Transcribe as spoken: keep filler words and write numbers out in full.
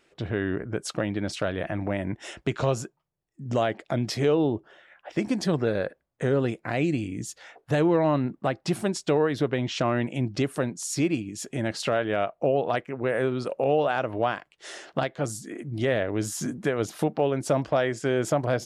Who that screened in Australia and when, because like until I think until the early eighties, they were on like different stories were being shown in different cities in Australia, all like where it was all out of whack. Like, cause yeah, it was, there was football in some places, some places